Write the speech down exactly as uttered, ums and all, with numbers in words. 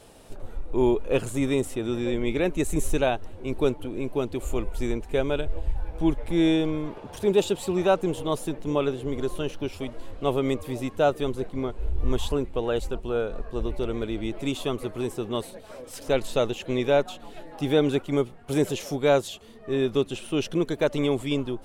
a residência do imigrante, e assim será enquanto, enquanto eu for Presidente de Câmara, porque, porque temos esta possibilidade, temos o nosso Centro de Memória das Migrações, que hoje foi novamente visitado, tivemos aqui uma, uma excelente palestra pela, pela doutora Maria Beatriz, tivemos a presença do nosso Secretário de Estado das Comunidades, tivemos aqui uma presenças fugazes eh, de outras pessoas que nunca cá tinham vindo